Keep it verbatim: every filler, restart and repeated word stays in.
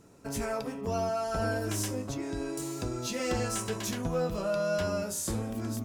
That's how it was, just the two of us.